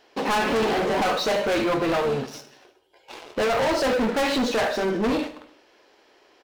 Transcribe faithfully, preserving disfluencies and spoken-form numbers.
packing and to help separate your belongings. There are also compression straps underneath